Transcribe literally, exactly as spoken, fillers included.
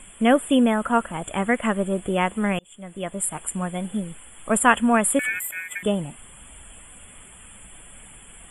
No female coquette ever coveted the admiration of the other sex more than he, or sought more assistance to gain it.